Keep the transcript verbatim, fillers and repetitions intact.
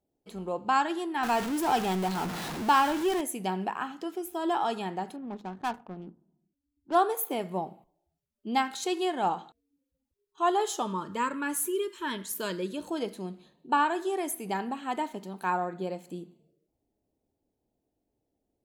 تون رو برای نود روز آینده هم برای رسیدن به اهداف سال آینده‌تون مشخص کنید. گام سوم، نقشه راه. حالا شما در مسیر پنج ساله خودتون برای رسیدن به هدفتون قرار گرفتید.